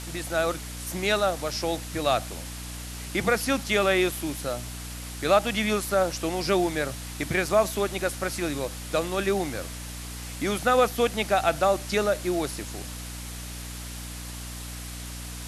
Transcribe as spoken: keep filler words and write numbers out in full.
безнадежно, смело вошел к Пилату и просил тело Иисуса. Пилат удивился, что он уже умер, и, призвав сотника, спросил его, давно ли умер. И, узнав от сотника, отдал тело Иосифу.